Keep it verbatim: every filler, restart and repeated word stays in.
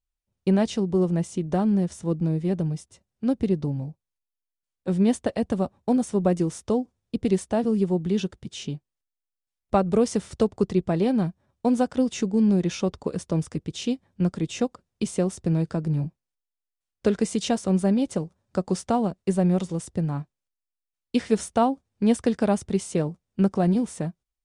И начал было вносить данные в сводную ведомость, но передумал. Вместо этого он освободил стол и переставил его ближе к печи. Подбросив в топку три полена, он закрыл чугунную решетку эстонской печи на крючок и сел спиной к огню. Только сейчас он заметил, как устала и замерзла спина. Ихви встал, несколько раз присел, наклонился,